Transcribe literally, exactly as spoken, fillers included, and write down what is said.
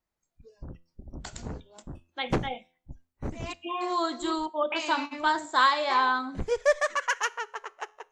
Tay, tay. Setuju, foto sampah sayang.